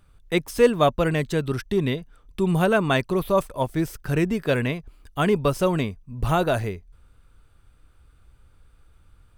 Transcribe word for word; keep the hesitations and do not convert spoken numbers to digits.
Excel वापरण्याच्या दृष्टीने तुम्हाला Microsoft office खरेदी करणे आणि बसवणे भाग आहे.